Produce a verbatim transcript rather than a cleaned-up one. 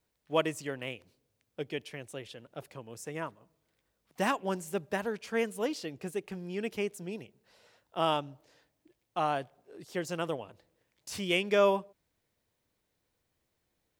What is your name? A good translation of Como se llamo. That one's the better translation because it communicates meaning. Um, uh, here's another one. Tiengo